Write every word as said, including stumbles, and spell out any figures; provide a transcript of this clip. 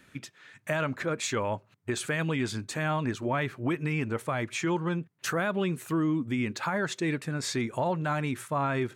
Adam Cutshaw. His family is in town, his wife, Whitney, and their five children, traveling through the entire state of Tennessee, all ninety-five